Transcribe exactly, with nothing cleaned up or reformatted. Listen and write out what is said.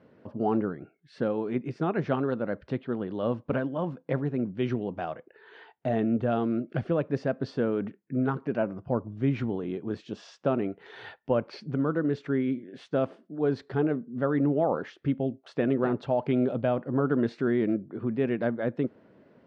of wandering. So it, it's not a genre that I particularly love, but I love everything visual about it. And um, I feel like this episode knocked it out of the park visually. It was just stunning. But the murder mystery stuff was kind of very noirish. People standing around talking about a murder mystery and who did it. I, I think